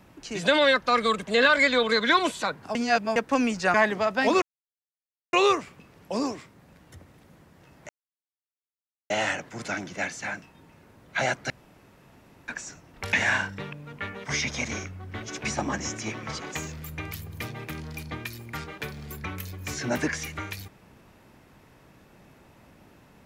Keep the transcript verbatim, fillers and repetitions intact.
Ki. Biz ne manyaklar gördük, neler geliyor buraya biliyor musun sen? Ben yap yapamayacağım galiba ben... Olur, olur, olur. Eğer buradan gidersen hayatta yaksın. Ya bu şekeri hiçbir zaman isteyemeyeceksin. Sınadık seni.